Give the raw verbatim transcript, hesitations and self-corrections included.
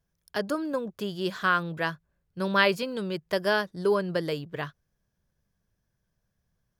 ꯑꯗꯨꯝ ꯅꯨꯡꯇꯤꯒꯤ ꯍꯥꯡꯕ꯭ꯔꯥ? ꯅꯣꯡꯃꯥꯏꯖꯤꯡ ꯅꯨꯃꯤꯠꯇꯒ ꯂꯣꯟꯕ ꯂꯩꯕ꯭ꯔꯥ?